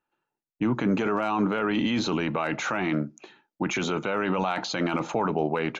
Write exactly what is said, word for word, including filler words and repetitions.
You can get around very easily by train, which is a very relaxing and affordable way to